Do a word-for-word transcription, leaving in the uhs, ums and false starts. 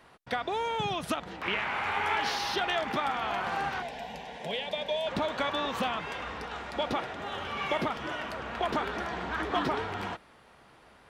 Kabusa! Yasha Leompa! Oyababo Pau Kabusa! Wapa! Wapa! Wapa! Wapa!